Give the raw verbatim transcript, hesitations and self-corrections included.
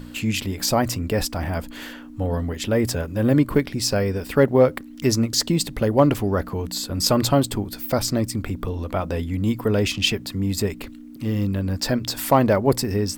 hugely exciting guest I have, more on which later, then let me quickly say that Threadwork is an excuse to play wonderful records and sometimes talk to fascinating people about their unique relationship to music in an attempt to find out what it is